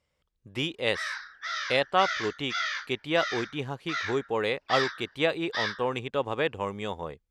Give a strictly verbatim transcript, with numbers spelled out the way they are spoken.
D S: এটা প্ৰতীক কেতিয়া ঐতিহাসিক হৈ পৰে আৰু কেতিয়া ই অন্তৰ্নিহিতভাৱে ধৰ্মীয় হয়?